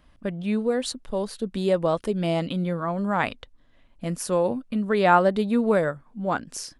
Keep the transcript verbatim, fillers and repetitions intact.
but you were supposed to be a wealthy man in your own right. And so, in reality you were, once.